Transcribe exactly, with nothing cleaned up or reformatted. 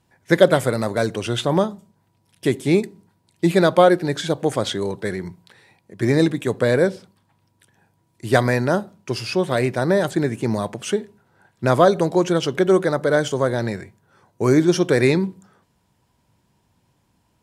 Δεν κατάφερε να βγάλει το ζέσταμα και εκεί είχε να πάρει την εξής απόφαση ο Τερίμ. Επειδή έλειπε και ο Πέρεθ, για μένα το σωστό θα ήταν, αυτή είναι η δική μου άποψη, να βάλει τον Κότσιρα στο κέντρο και να περάσει στο Βαγιανίδη. Ο ίδιος ο Τερίμ